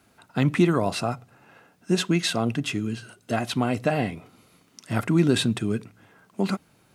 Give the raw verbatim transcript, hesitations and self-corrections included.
I'm Peter Alsop. This week's song to chew is That's My Thang. After we listen to it, we'll talk.